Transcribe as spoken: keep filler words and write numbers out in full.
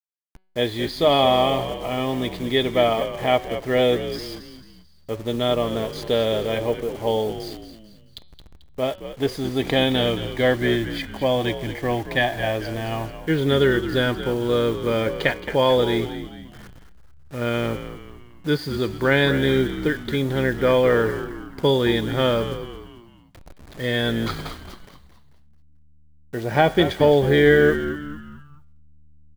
As you saw, I only can get about half the threads of the nut on that stud. I hope it holds. But this is the kind of garbage quality control Cat has now. Here's another example of uh, Cat quality. Uh, this is a brand new thirteen hundred dollar pulley and hub. And there's a half inch hole here.